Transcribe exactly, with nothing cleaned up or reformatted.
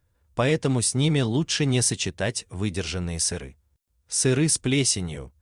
Поэтому с ними лучше не сочетать выдержанные сыры. Сыры с плесенью.